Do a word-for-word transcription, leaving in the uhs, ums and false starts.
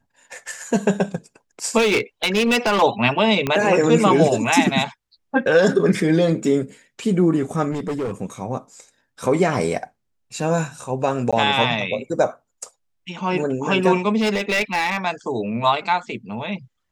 เฮ้ยไอ้นี่ไม่ตลกนะเว้ยมันใช่มันขึ้นมาโหม่มันคือเรื่องจริงงได้นะเออมันคือเรื่องจริงพี่ดูดิความมีประโยชน์ของเขาอ่ะเขาใหญ่อ่ะใช่ป่ะเขาบังบอใชลเขาบังบอล่คือแบบที่ฮอยมันมันก็ ฮอยลุนก็ไม่ใช่เล็กๆนะมันสูงร้อยเก้าสิบนะเว้ย